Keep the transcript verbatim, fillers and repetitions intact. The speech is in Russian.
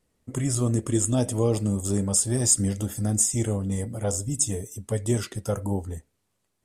призваны признать важную взаимосвязь между финансированием развития и поддержкой торговли.